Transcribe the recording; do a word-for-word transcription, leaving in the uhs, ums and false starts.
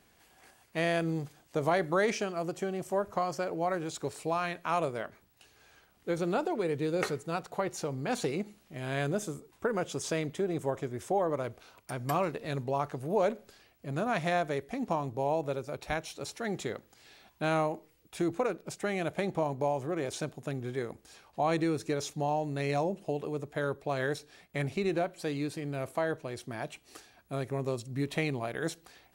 And the vibration of the tuning fork caused that water just to go flying out of there. There's another way to do this. It's not quite so messy, and this is pretty much the same tuning fork as before, but I've, I've mounted it in a block of wood, and then I have a ping pong ball that is attached a string to. Now, to put a, a string in a ping pong ball is really a simple thing to do. All I do is get a small nail, hold it with a pair of pliers, and heat it up, say using a fireplace match, like one of those butane lighters.